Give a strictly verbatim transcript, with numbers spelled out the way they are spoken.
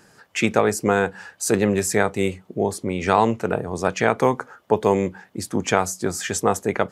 Čítali sme sedemdesiaty ôsmy žalm, teda jeho začiatok, potom istú časť z šestnástej kapitoly